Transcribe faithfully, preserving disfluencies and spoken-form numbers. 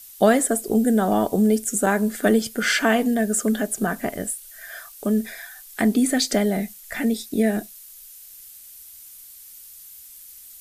äußerst ungenauer, um nicht zu sagen völlig bescheidener Gesundheitsmarker ist. Und an dieser Stelle kann ich ihr